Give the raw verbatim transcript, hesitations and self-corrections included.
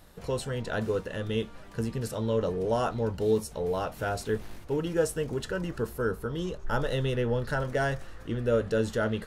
Close range, I'd go with the M eight because you can just unload a lot more bullets a lot faster. But what do you guys think? Which gun do you prefer? For me, I'm an M eight A one kind of guy, even though it does drive me